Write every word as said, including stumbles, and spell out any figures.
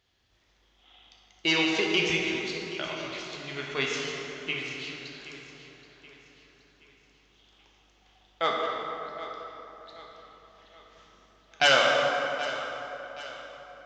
Et on fait execute. Alors j'exécute une nouvelle fois ici, execute. Hop. Alors,